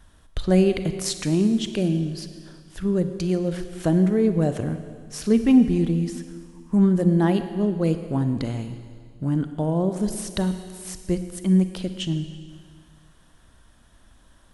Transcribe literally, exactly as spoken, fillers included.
played at strange games through a deal of thundery weather, sleeping beauties whom the night will wake one day, when all the stuffed spits in the kitchen